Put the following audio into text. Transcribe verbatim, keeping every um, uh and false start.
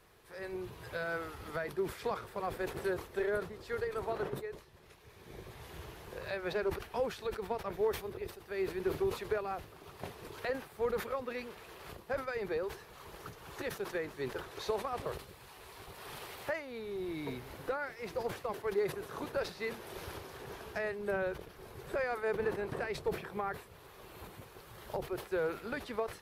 En uh, wij doen verslag vanaf het uh, traditionele waddenweekend. Uh, en we zijn op het oostelijke wad aan boord van Drifter tweeëntwintig Dolce Bella. En voor de verandering hebben wij in beeld Drifter tweeëntwintig Salvator. Hey, daar is de opstapper, die heeft het goed naar zijn zin. En uh, nou ja, we hebben net een tijdstopje gemaakt op het uh, Lutjewad.